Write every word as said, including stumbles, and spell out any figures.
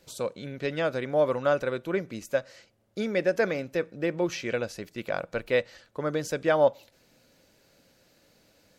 impegnato a rimuovere un'altra vettura in pista, immediatamente debba uscire la safety car, perché come ben sappiamo